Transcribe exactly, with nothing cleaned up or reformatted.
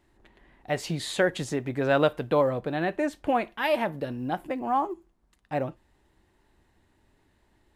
as he searches it because I left the door open. And at this point, I have done nothing wrong. I don't